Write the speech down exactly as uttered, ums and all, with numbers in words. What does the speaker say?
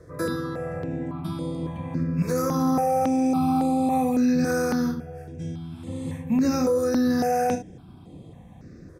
No love, no love.